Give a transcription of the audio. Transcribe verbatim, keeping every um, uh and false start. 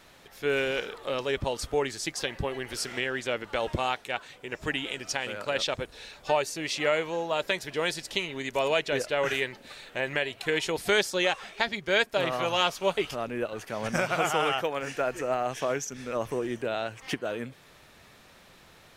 For uh, Leopold Sporties, a sixteen point win for St Mary's over Bell Park uh, in a pretty entertaining yeah, clash yeah. up at High Sushi Oval. Uh, thanks for joining us. It's Kingy with you, by the way, Jace yeah. Doherty and, and Matty Kershaw. Firstly, uh, happy birthday oh, for last week. I knew that was coming. I saw the comment in Dad's uh, post and I thought you'd uh, chip that in.